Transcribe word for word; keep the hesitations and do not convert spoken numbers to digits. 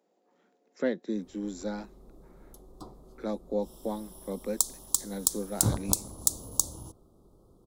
Fred De Souza, Lau Kuo Kwang Robert, and Azura Ali.